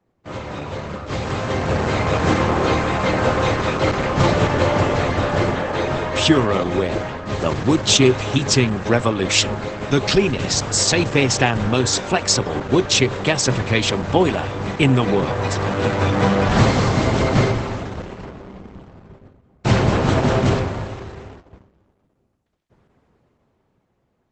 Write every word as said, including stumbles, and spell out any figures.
PuroWare, the wood chip heating revolution. The cleanest, safest and most flexible wood chip gasification boiler in the world.